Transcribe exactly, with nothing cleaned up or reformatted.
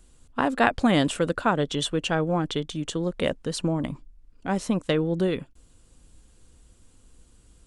I've got plans for the cottages which I wanted you to look at this morning. I think they will do.